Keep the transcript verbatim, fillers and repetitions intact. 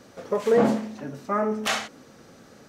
properly to the fan.